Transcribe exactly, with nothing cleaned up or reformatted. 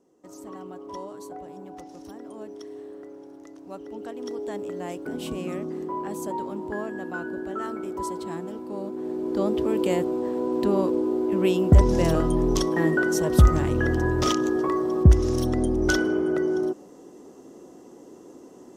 Salamat po sa inyong pagpapanood. Huwag pong kalimutan i-like and share. At sa doon po na bago pa lang dito sa channel ko, don't forget to ring that bell and subscribe.